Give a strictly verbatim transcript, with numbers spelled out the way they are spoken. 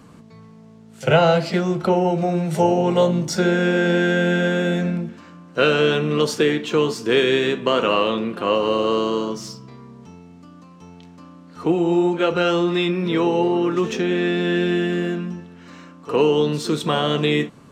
Frágilkou volanten en los techos de barrancas. Jugaba el niño luchín con sus manitas.